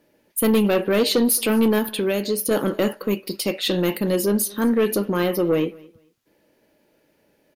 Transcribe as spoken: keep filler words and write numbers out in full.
sending vibrations strong enough to register on earthquake detection mechanisms hundreds of miles away.